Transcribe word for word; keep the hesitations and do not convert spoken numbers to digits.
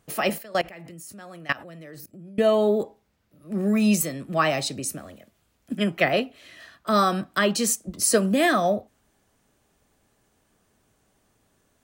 if I feel like I've been smelling that when there's no reason why I should be smelling it. Okay. Um, I just, so now